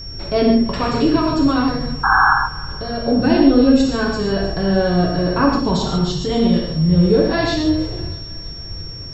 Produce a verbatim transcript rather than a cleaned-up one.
En aparte ingangen te maken. Uh, om beide milieustraten uh, uh, aan te passen aan de strengere milieueisen.